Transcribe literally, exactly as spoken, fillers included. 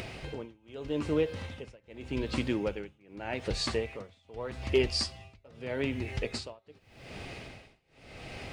When you wield into it, it's like anything that you do, whether it be a knife, a stick, or a sword. It's very exotic.